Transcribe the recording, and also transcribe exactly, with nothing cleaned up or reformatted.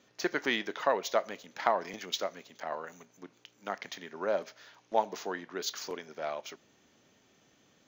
typically the car would stop making power, the engine would stop making power and would, would not continue to rev long before you'd risk floating the valves or